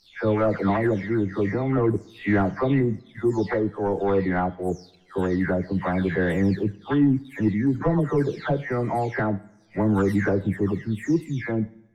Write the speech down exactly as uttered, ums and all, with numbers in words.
show up, and all you have to do is go download the app from the Google Play Store or the Apple Store. You guys can find it there, and it's free. And if you use promo code Touchdown, all caps, one word, you guys can save up to fifty cents